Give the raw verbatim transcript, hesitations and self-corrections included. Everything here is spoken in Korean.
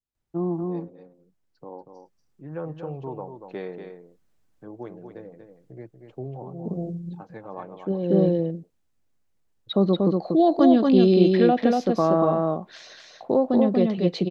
어, 네. 어. 그래서 일 년 정도 넘게 배우고 있는데 되게 좋은 것 같아요. 오, 자세가 많이 좋아져요. 네. 저도 그 저도 그 코어 코어 근육이 근육이 필라테스가 필라테스가 코어 코어 근육에 근육에 되게 되게